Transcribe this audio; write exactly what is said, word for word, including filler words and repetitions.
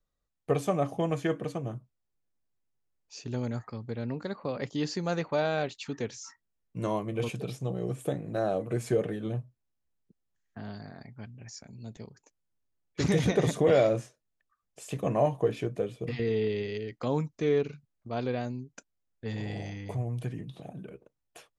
Persona, juego conocido de Persona. Sí lo conozco, pero nunca lo he jugado. Es que yo soy más de jugar shooters. No, a mí los Porque- shooters no me gustan nada, precio horrible. Ah, con razón, no te gusta. ¿Qué, qué shooters juegas? Sí conozco el shooters, pero... Eh, Counter, Valorant, Oh, eh, Counter y Valorant.